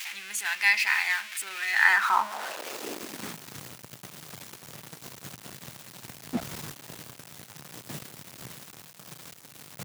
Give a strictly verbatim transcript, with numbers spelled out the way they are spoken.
你们喜欢干啥呀？作为爱好？